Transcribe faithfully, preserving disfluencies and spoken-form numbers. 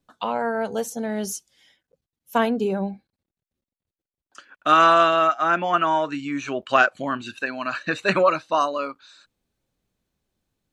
our listeners find you? Uh, I'm on all the usual platforms if they want to if they want to follow.